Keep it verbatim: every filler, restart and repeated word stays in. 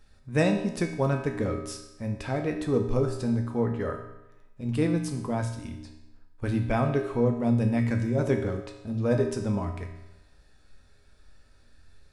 Then he took one of the goats and tied it to a post in the courtyard and gave it some grass to eat. But he bound a cord round the neck of the other goat and led it to the market.